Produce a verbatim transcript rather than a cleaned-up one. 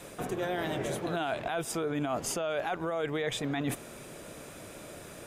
together and it just works? No, absolutely not. So at Rode, we actually manufacture